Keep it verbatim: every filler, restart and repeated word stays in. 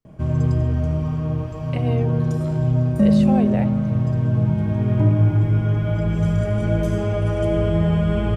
Ee, şöyle